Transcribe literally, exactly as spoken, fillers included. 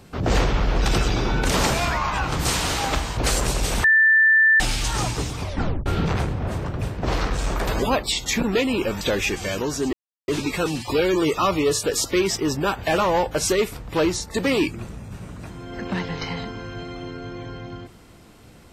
Watch too many of Starship Battles and it'll become glaringly obvious that space is not at all a safe place to be. Goodbye, Lieutenant.